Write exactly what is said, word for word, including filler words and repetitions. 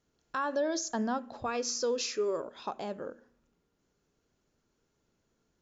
Others are not quite so sure, however.